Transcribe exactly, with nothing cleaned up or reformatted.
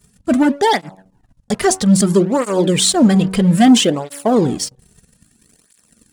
But what then? The customs of the world are so many conventional follies.